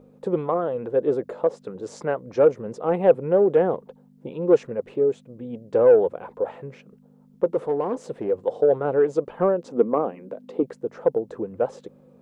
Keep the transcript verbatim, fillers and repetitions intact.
To the mind that is accustomed to snap judgments, I have no doubt the Englishman appears to be dull of apprehension, but the philosophy of the whole matter is apparent to the mind that takes the trouble to investigate.